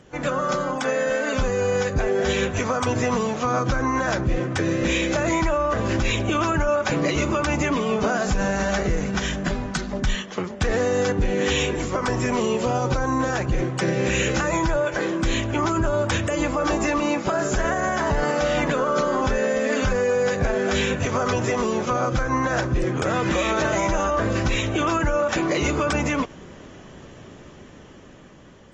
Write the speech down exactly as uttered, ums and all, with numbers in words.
You for me to me for Ghana, baby. I know, you know, that you for me to me for Zay. Baby, you for me to me for Ghana, baby. I know, you know, that you for me to me for Zay. No, baby, you for me to me for Ghana, baby. I know, you know, that you for me to me.